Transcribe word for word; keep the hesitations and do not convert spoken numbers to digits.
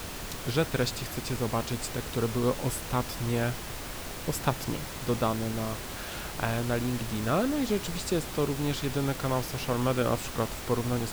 że treści chcecie zobaczyć te, które były ostatnie, ostatnie dodane na, na LinkedIna. No i rzeczywiście jest to również jedyny kanał social media, na przykład w porównaniu z